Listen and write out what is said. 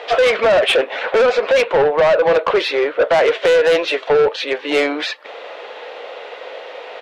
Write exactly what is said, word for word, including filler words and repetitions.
Steve Merchant, we've got some people, right, that want to quiz you about your feelings, your thoughts, your views.